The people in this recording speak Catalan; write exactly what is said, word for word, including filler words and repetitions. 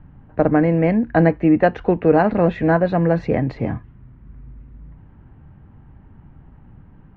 permanentment en activitats culturals relacionades amb la ciència.